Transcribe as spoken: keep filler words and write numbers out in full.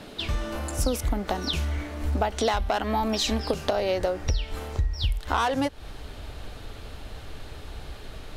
చూసుకుంటాను. బట్టల వ్యాపారమో మిషన్ కుట్టో ఏదో ఒకటి. వాళ్ళ మీద